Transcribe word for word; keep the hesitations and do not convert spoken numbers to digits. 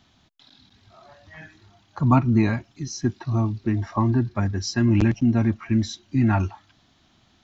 Kabardia is said to have been founded by the semi-legendary Prince Inal.